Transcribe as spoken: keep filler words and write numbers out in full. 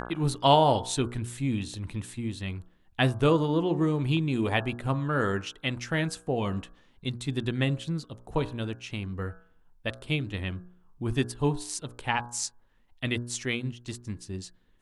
It was all so confused and confusing, as though the little room he knew had become merged and transformed into the dimensions of quite another chamber that came to him with its hosts of cats and its strange distances,